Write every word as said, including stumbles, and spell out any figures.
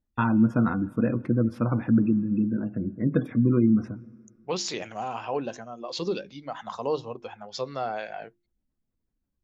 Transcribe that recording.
على مثلا على الفراق وكده، بصراحه بحب جدا جدا اغاني. انت بتحب له ايه مثلا؟ بص يعني، ما هقول لك انا الاقصاد القديمه، احنا خلاص برضو احنا وصلنا